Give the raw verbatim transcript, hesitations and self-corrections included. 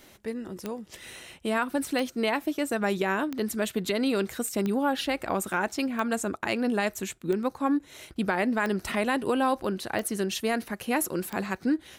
bin und so. Ja, auch wenn es vielleicht nervig ist, aber ja, denn zum Beispiel Jenny und Christian Juraschek aus Rating haben das am eigenen Leib zu spüren bekommen. Die beiden waren im Thailand-Urlaub und als sie so einen schweren Verkehrsunfall hatten,